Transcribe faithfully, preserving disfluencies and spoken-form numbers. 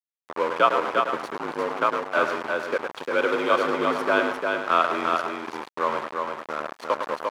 World Cup, World Cup, World Cup, as as about everything else in this game, this game uh, is, is growing, growing. Uh, stop, stop, stop.